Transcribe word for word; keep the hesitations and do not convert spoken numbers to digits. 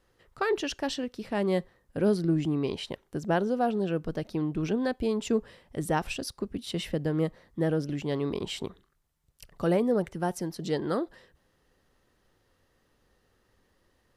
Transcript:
Kończysz kaszel, kichanie, rozluźnij mięśnie. To jest bardzo ważne, żeby po takim dużym napięciu zawsze skupić się świadomie na rozluźnianiu mięśni. Kolejną aktywacją codzienną